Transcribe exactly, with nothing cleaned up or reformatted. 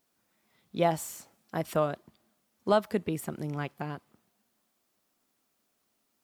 Yes, I thought, love could be something like that.